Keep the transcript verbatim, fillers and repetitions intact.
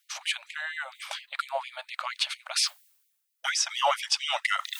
ne fonctionne plus, et comment on va y mettre des correctifs en place. Oui, c'est bien, effectivement. Donc,